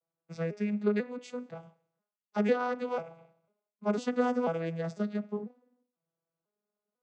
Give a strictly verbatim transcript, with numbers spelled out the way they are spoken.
అయితే ఇంట్లోనే కూర్చుంటా. అది ఆదివారం. మరుసటి ఆదివారం ఏం చేస్తా చెప్పు?